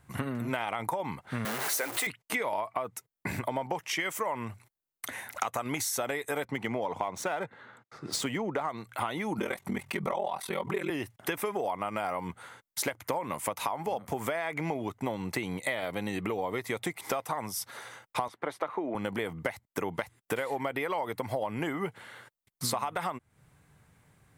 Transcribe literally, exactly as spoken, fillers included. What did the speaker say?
mm. när han kom. Mm. Sen tycker jag att om man bortser från att han missade rätt mycket målchanser, så gjorde han, han gjorde rätt mycket bra. Så jag blev lite förvånad när de släppte honom, för att han var på väg mot någonting även i Blåvitt. Jag tyckte att hans, hans prestationer blev bättre och bättre, och med det laget de har nu så hade han